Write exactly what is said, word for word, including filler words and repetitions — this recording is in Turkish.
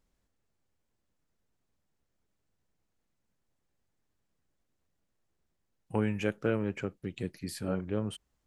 Oyuncaklara bile çok büyük etkisi var biliyor musun?